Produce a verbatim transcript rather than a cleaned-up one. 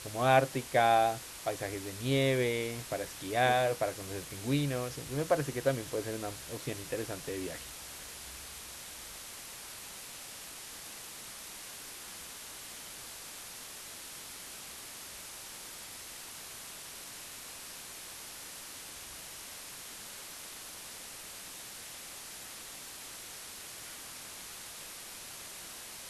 como ártica, paisajes de nieve, para esquiar, para conocer pingüinos. Entonces me parece que también puede ser una opción interesante de viaje.